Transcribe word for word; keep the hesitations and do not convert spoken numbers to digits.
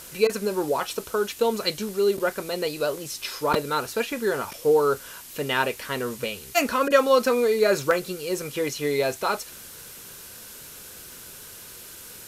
If you guys have never watched the Purge films, I do really recommend that you at least try them out, especially if you're in a horror fanatic kind of vein. And comment down below, tell me what your guys' ranking is. I'm curious to hear your guys' thoughts.